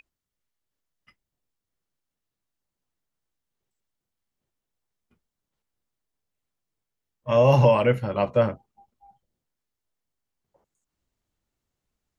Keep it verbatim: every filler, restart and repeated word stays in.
اه عارفها، لعبتها.